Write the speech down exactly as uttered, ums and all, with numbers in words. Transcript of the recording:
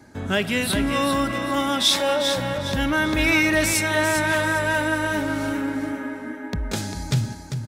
اگه زود باشه به من میرسه